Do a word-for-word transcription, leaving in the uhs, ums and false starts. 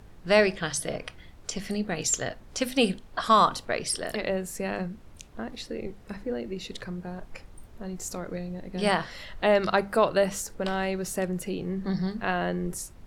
Very classic. Tiffany bracelet. Tiffany heart bracelet. It is, yeah. Actually, I feel like these should come back. I need to start wearing it again. Yeah. Um, I got this when I was seventeen, mm-hmm. and